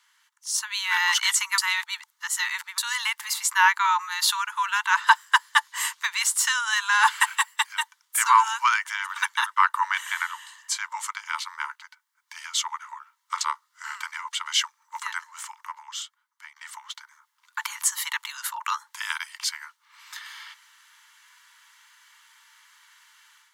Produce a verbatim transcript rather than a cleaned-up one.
Så vi, øh, jeg tænker, at vi, altså, vi betyder lidt, hvis vi snakker om øh, sorte huller, der har bevidsthed, eller... Det var overhovedet ikke det, jeg ville, jeg ville bare komme med en analogi til, hvorfor det er så mærkeligt, det her sorte hul. Altså, øh, den her observation, hvorfor ja. Den udfordrer vores vanlige forestillinger. Og det er altid fedt at blive udfordret. Det er det helt sikkert.